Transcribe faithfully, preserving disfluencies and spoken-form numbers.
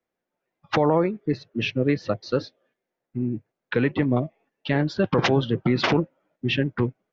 Following his missionary success in Gallitima, Cancer proposed a peaceful mission to